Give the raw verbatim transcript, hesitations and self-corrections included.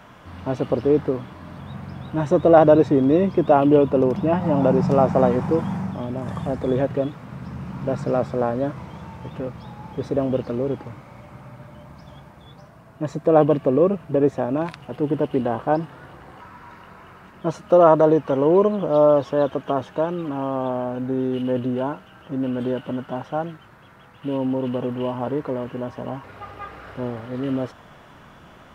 Nah seperti itu. Nah setelah dari sini kita ambil telurnya yang dari sela-sela itu. Nah kalau terlihat kan ada sela-selanya itu, itu sedang bertelur itu. Nah setelah bertelur dari sana itu kita pindahkan. Nah setelah dari telur eh, saya tetaskan eh, di media, ini media penetasan. Ini umur baru dua hari kalau tidak salah. Tuh, ini mas